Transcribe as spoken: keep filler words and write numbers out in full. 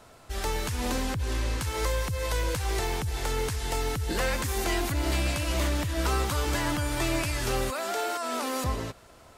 Like a symphony of our memories. Oh.